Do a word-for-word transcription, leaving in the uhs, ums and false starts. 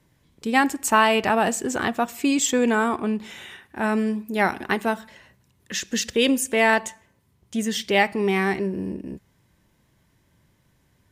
die ganze Zeit, aber es ist einfach viel schöner und ähm, ja, einfach bestrebenswert, diese Stärken mehr in